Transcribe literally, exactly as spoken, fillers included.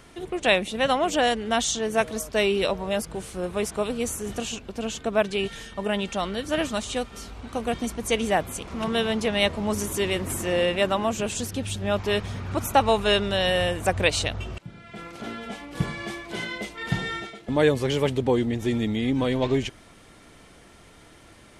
Nie wykluczają się. Wiadomo, że nasz zakres tutaj obowiązków wojskowych jest trosz, troszkę bardziej ograniczony w zależności od konkretnej specjalizacji. No my będziemy jako muzycy, więc wiadomo, że wszystkie przedmioty w podstawowym zakresie. Mają zagrzewać do boju między innymi, mają łagodzić